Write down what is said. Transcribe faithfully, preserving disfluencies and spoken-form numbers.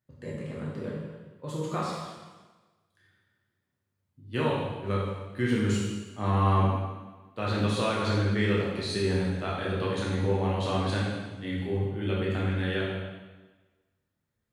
tuottajien tekemän työn osuus kasvaa? Joo, hyvä kysymys. Uh, taisin tuossa aikaisemmin viitatakin siihen, että, että toki sen niin kuin oman osaamisen niin kuin ylläpitäminen ja